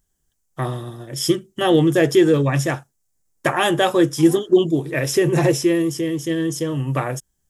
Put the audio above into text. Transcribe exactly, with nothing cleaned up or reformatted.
啊，行，那我们再接着往下，答案待会集中公布。哎，现在先先先先，我们把